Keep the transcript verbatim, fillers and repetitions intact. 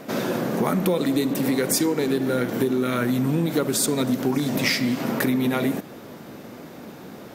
Quanto all'identificazione del, del, in un'unica persona di politici criminali